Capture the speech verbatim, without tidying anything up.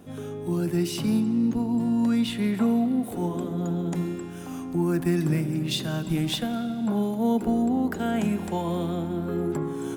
我的心不为水融化，我的泪沙片沙漠不开花。